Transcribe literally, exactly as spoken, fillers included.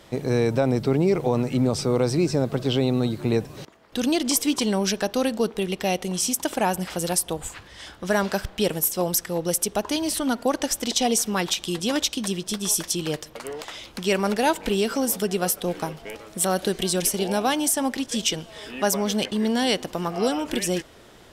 Данный турнир, он имел свое развитие на протяжении многих лет. Турнир действительно уже который год привлекает теннисистов разных возрастов. В рамках первенства Омской области по теннису на кортах встречались мальчики и девочки девяти-десяти лет. Герман Граф приехал из Владивостока. Золотой призер соревнований самокритичен. Возможно, именно это помогло ему превзойти